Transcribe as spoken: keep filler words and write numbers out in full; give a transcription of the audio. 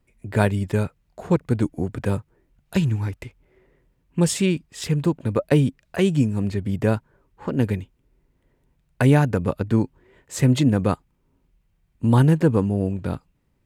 ꯒꯥꯔꯤꯗ ꯈꯣꯠꯄꯗꯨ ꯎꯕꯗ ꯑꯩ ꯅꯨꯡꯉꯥꯏꯇꯦ꯫ ꯃꯁꯤ ꯁꯦꯝꯗꯣꯛꯅꯕ ꯑꯩ ꯑꯩꯒꯤ ꯉꯝꯖꯕꯤꯗ ꯍꯣꯠꯅꯒꯅꯤ꯫ ꯑꯌꯥꯗꯕ ꯑꯗꯨ ꯁꯦꯝꯖꯤꯟꯅꯕ ꯃꯥꯟꯅꯗꯕ ꯃꯑꯣꯡꯗ